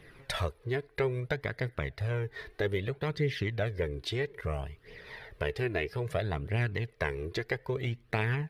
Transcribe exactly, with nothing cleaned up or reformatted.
thật nhất trong tất cả các bài thơ, tại vì lúc đó thi sĩ đã gần chết rồi. Bài thơ này không phải làm ra để tặng cho các cô y tá,